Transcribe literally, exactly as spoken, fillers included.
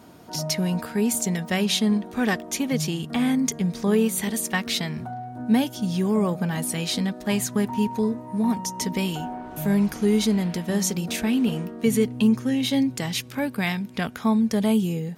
to increased innovation, productivity, and employee satisfaction. Make your organisation a place where people want to be. For inclusion and diversity training, visit inclusion dash program dot com dot a u.